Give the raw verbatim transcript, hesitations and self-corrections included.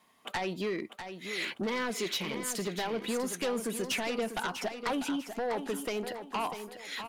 A U. Now's your chance to develop your skills as a trader for up to eighty-four percent off.